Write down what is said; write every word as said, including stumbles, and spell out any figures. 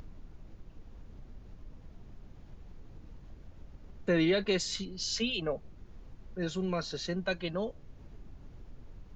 Te diría que sí, sí y no. Es un más sesenta que no.